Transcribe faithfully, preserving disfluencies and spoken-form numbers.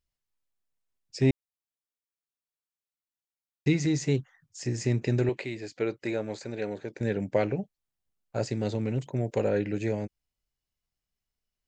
Sí, sí, sí, sí, sí, sí entiendo lo que dices, pero digamos tendríamos que tener un palo, así más o menos como para irlo llevando.